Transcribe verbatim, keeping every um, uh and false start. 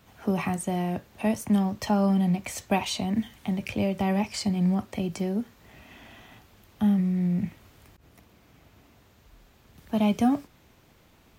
who has a personal tone and expression and a clear direction in what they do. Um, but I don't